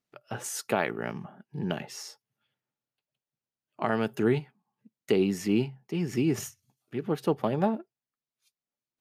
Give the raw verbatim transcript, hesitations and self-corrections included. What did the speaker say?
a Skyrim. Nice. Arma three. DayZ. DayZ is... People are still playing that?